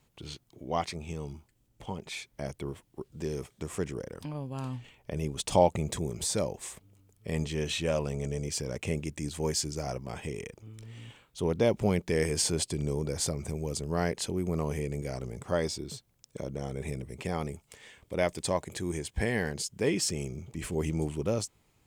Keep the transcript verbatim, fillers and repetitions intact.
just watching him punch at the, the the refrigerator. Oh, wow. And he was talking to himself and just yelling. And then he said, I can't get these voices out of my head. Mm-hmm. So at that point there, his sister knew that something wasn't right. So we went on ahead and got him in crisis uh, down in Hennepin County. But after talking to his parents, they seen, before he moved with us,